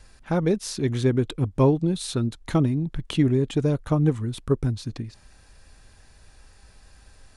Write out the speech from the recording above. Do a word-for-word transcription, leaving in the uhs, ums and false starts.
Habits exhibit a boldness and cunning peculiar to their carnivorous propensities.